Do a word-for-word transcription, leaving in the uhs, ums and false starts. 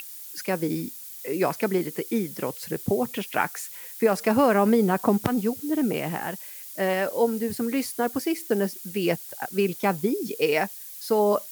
ska vi, jag ska bli lite idrottsreporter strax. För jag ska höra om mina kompanjoner är med här. Eh, om du som lyssnar på sistone vet vilka vi är, så